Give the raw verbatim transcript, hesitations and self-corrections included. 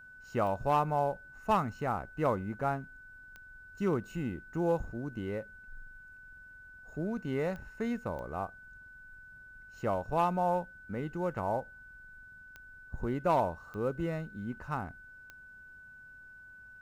小花猫放下钓鱼竿，就去捉蝴蝶。蝴蝶飞走了，小花猫没捉着。回到河边一看，